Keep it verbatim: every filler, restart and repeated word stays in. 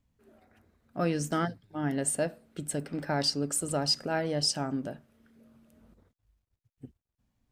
O yüzden maalesef bir takım karşılıksız aşklar yaşandı.